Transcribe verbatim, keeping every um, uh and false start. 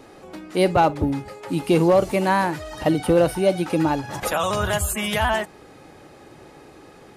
ए बाबू ई केहू और के ना, खाली चौरसिया जी के माल है। चौरसिया